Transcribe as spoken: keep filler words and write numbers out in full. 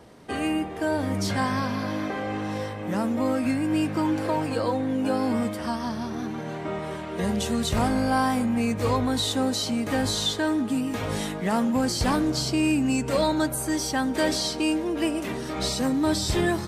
一个家，让我与你共同拥有它。远处传来你多么熟悉的声音，让我想起你多么慈祥的心灵。什么时候